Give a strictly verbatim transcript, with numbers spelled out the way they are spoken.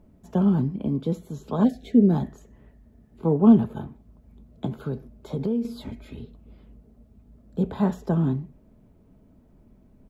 on in just this last two months for one of them. And for today's surgery, it passed on